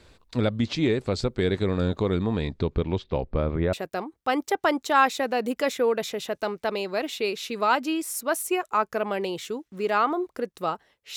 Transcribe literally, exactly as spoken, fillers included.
La B C E fa sapere che non è ancora il momento per lo stop al rialzo. शतं पञ्चपञ्चाशदधिकषोडशशतं तमे वर्षे शिवाजी स्वस्य आक्रमणेषु विरामं कृत्वा